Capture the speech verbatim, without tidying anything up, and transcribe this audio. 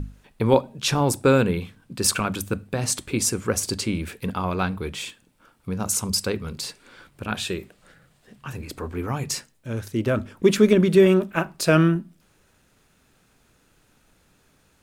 In what Charles Burney described as the best piece of recitative in our language. I mean, that's some statement, but actually, I think he's probably right. Earthly Done, which we're going to be doing at um,